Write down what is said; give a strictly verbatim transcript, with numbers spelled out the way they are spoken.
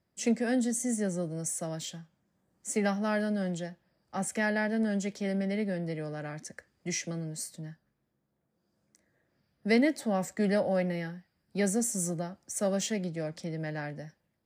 Çünkü önce siz yazıldınız savaşa. Silahlardan önce, askerlerden önce kelimeleri gönderiyorlar artık düşmanın üstüne. Ve ne tuhaf güle oynaya, yaza sızıla, savaşa gidiyor kelimelerde.